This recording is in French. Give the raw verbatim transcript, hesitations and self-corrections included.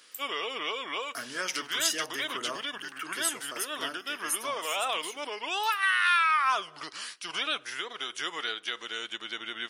Un nuage de poussière décolla de toutes les surfaces planes des restants en suspension.